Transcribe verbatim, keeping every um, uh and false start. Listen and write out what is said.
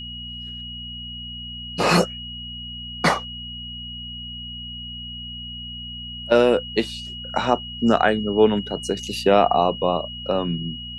Äh, ich habe eine eigene Wohnung tatsächlich, ja, aber ähm,